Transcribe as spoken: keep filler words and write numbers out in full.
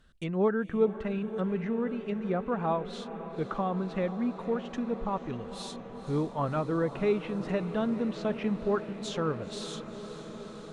In order to obtain a majority in the upper house, the Commons had recourse to the populace, who on other occasions had done them such important service.